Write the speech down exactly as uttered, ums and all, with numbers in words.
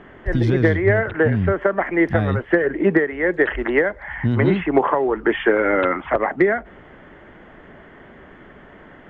الاداريه لا سامحني ثم مسائل اداريه داخليه مانيش مخول باش نصرح بها.